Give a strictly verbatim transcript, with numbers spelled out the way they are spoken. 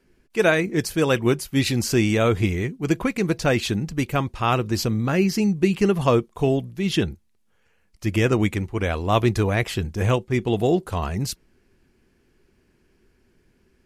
G'day, it's Phil Edwards, Vision C E O here, with a quick invitation to become part of this amazing beacon of hope called Vision. Together we can put our love into action to help people of all kinds